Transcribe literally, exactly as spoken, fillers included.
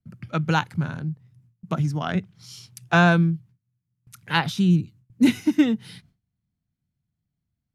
a black man, but he's white, um, actually